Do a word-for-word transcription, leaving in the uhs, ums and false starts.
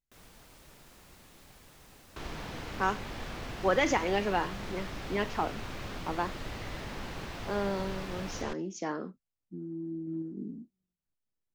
好，我再讲一个是吧？你你要挑，好吧？嗯，我想一想，嗯。